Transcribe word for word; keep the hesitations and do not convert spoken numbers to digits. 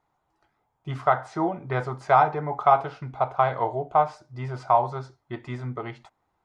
Die Fraktion der Sozialdemokratischen Partei Europas dieses Hauses wird diesem Bericht